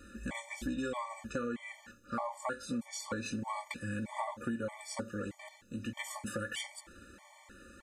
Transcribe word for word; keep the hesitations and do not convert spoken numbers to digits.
This video will tell you how fraction isolation and how Krita is separated into different fractions.